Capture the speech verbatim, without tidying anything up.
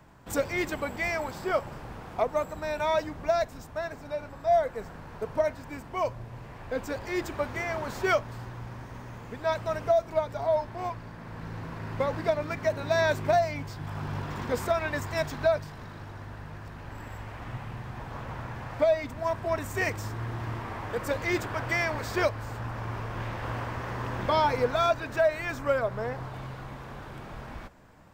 So Egypt began with ships. I recommend all you blacks, Hispanics, and Native Americans to purchase this book. Until Egypt began with ships. We're not going to go throughout the whole book, but we're going to look at the last page concerning this introduction. Page one forty-six. Until Egypt began with ships. By Elijah J. Israel, man.